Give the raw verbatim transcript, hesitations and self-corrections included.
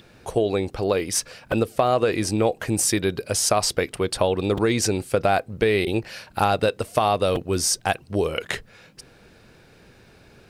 calling police, and the father is not considered a suspect, we're told, and the reason for that being uh, that the father was at work.